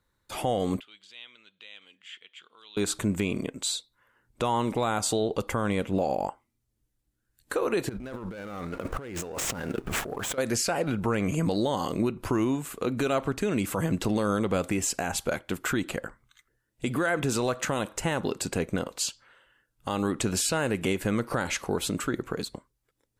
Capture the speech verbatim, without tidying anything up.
home to examine the damage at your earliest convenience. Don Glassell, attorney at law. Kodit had never been on an appraisal assignment before, so I decided bringing him along would prove a good opportunity for him to learn about this aspect of tree care. He grabbed his electronic tablet to take notes. En route to the site, I gave him a crash course in tree appraisal.